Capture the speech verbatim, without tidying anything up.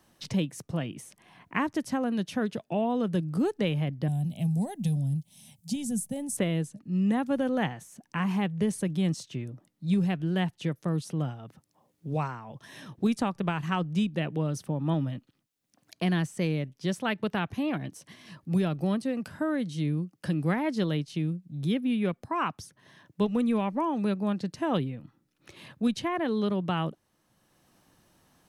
takes place. After telling the church all of the good they had done and were doing, Jesus then says, "Nevertheless, I have this against you. You have left your first love." Wow. We talked about how deep that was for a moment. And I said, just like with our parents, we are going to encourage you, congratulate you, give you your props. But when you are wrong, we're going to tell you. We chatted a little about